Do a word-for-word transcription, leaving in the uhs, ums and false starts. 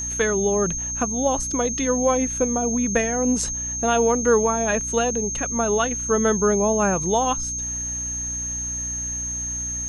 fair lord, have lost my dear wife and my wee bairns, and I wonder why I fled and kept my life, remembering all I have lost.